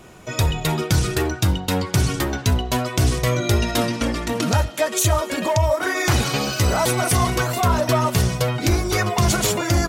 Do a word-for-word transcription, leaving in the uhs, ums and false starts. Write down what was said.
Накачал ты горы разнообразных файлов и не можешь выбрать.